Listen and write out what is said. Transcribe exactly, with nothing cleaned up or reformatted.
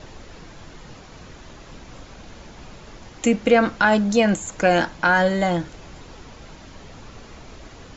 ты прям агентская алле